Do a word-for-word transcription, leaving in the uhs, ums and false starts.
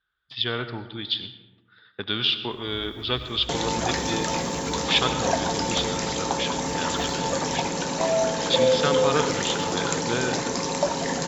ticaret olduğu için ya dövüş spor, e, uzak dövüş sporlarının hep bir kuşak muhabbeti olduğu için kuşak kuşak beyaz kuşak. Şimdi sen para veriyorsun ve, ve